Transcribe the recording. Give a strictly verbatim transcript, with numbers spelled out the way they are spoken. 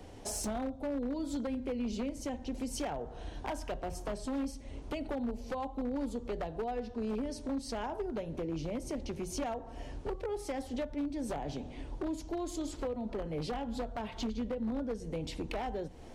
Com o uso da inteligência artificial. As capacitações têm como foco o uso pedagógico e responsável da inteligência artificial no processo de aprendizagem. Os cursos foram planejados a partir de demandas identificadas